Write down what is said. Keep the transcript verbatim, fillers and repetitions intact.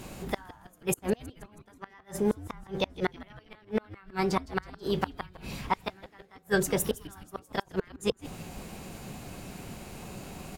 Maybe moltes vegades no saben què tenen a veure, no n'han menjat mai i per tant estem encantats doncs, que estiguin els vostres mans.